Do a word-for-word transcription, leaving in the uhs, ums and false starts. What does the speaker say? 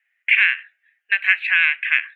ค่ะนาตาชาค่ะ